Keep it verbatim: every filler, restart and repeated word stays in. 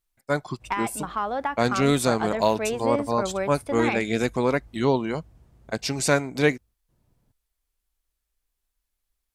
kurtuluyorsun. Bence o yüzden böyle altın dolar falan tutmak böyle yedek olarak iyi oluyor. Yani çünkü sen direkt